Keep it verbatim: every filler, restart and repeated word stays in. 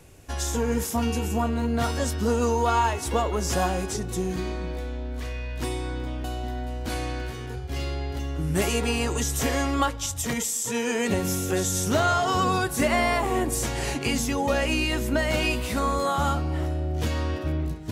So fond of one another's blue eyes, what was I to do? Maybe it was too much too soon. If a slow dance is your way of making love,